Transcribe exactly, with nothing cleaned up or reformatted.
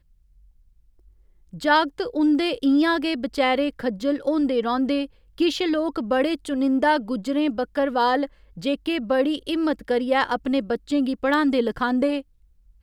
जागत उं'दे इ'यां गै बचैरे खज्जल होंदे रौंह्दे किश लोक बड़े चुनिंदा गुज्जरें बक्करवाल जेह्के बड़ी हिम्मत करियै अपने बच्चें गी पढ़ांदे लखांदे